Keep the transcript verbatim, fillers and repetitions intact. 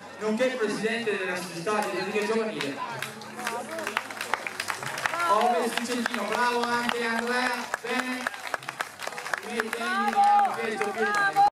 nonché presidente della società di Lega Giovanile. Ovest Vicentino, bravo anche Andrea, bene, i miei temi mi hanno chiesto più.